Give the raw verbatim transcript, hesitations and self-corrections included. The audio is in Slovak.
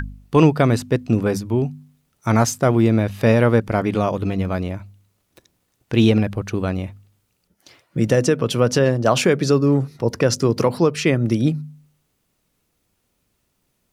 Ponúkame spätnú väzbu a nastavujeme férové pravidlá odmeňovania. Príjemné počúvanie. Vítajte, počúvate ďalšiu epizódu podcastu o trochu lepšie em dé.